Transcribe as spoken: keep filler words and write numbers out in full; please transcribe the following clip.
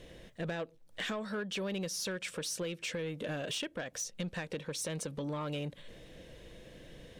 about how her joining a search for slave trade uh, shipwrecks impacted her sense of belonging.